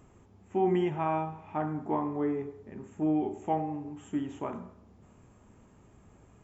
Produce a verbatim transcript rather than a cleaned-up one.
Foo Mee Har Han Guangwei and Fong Swee Suan